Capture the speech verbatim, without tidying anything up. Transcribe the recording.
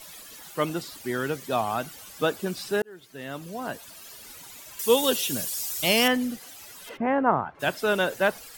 from the Spirit of God, but considers them what? Foolishness. And cannot. That's an, uh, that's